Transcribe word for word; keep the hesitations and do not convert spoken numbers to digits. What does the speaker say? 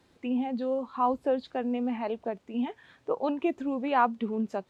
हैं जो house search करने में हेल्प करती हैं, तो उनके थ्रू भी आप ढूंढ सकते हैं।